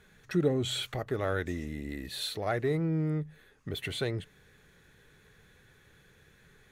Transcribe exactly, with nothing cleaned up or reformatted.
Trudeau's popularity sliding. Mister Singh